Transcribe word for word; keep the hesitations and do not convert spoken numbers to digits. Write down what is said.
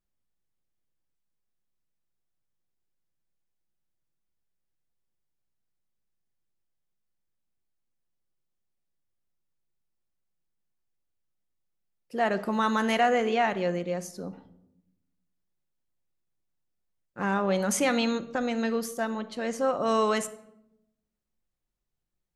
Claro, como a manera de diario, dirías tú. Ah, bueno, sí, a mí también me gusta mucho eso. O es,